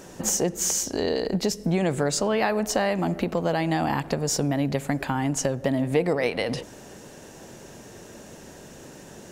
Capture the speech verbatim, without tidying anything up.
It's, it's uh, just universally, I would say, among people that I know, activists of many different kinds have been invigorated